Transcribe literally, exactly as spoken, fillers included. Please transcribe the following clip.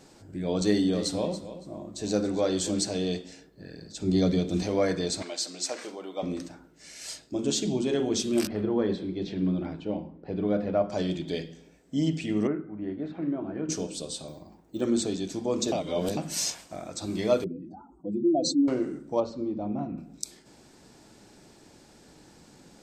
우리가 어제에 이어서 제자들과 예수님 사이에 전개가 되었던 대화에 대해서 말씀을 살펴보려고 합니다. 먼저 십오 절에 보시면 베드로가 예수님께 질문을 하죠. 베드로가 대답하여 이르되 이 비유를 우리에게 설명하여 주옵소서. 이러면서 이제 두 번째 다가와 전개가 됩니다. 어제도 말씀을 보았습니다만